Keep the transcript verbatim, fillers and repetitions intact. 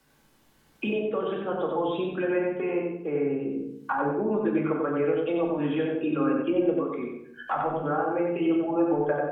Y entonces nos tocó simplemente eh, algunos de mis compañeros en oposición, y lo entiendo porque afortunadamente yo pude votar